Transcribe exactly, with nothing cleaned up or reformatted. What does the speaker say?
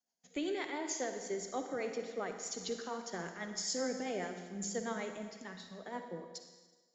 Athena Air Services operated flights to Jakarta and Surabaya from Senai International Airport.